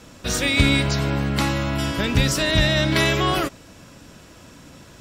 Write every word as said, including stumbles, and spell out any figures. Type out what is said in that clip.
Street and this